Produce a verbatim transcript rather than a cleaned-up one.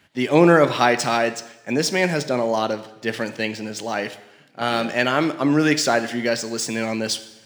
the owner of High Tides, and this man has done a lot of different things in his life. Um, and I'm I'm really excited for you guys to listen in on this